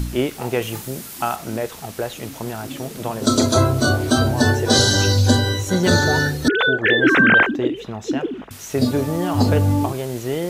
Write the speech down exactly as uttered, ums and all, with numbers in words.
et engagez-vous à mettre en place une première action dans les vingt-quatre heures. Sixième point pour gagner sa liberté financière, c'est de devenir en fait organisé